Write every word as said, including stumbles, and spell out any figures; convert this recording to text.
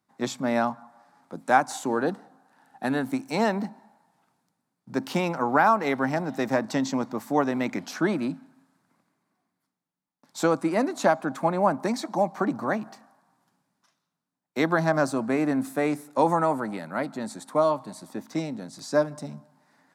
Ishmael, but that's sorted. And then at the end, the king around Abraham that they've had tension with before, they make a treaty. So at the end of chapter twenty-one, things are going pretty great. Abraham has obeyed in faith over and over again, right? Genesis twelve, Genesis fifteen, Genesis seventeen.